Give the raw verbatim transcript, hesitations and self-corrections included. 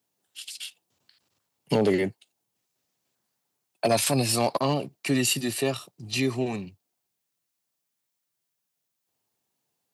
Non, degré. À la fin de la saison un, que décide de faire Ji-hoon?